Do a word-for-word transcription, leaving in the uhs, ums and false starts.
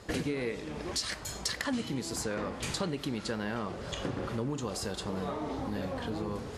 되게 착, 착한 느낌이 있었어요. 첫 느낌이 있잖아요. 너무 좋았어요 저는. 네, 그래서